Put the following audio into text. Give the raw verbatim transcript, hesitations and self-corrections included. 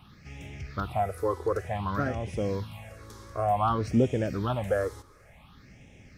by the time the fourth quarter came around. Right. So um, I was looking at the running back